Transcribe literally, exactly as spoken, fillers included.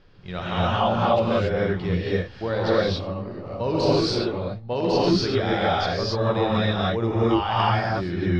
You know, how, how much better can you get? Whereas most, most of the guys are going in like, what do I have to do?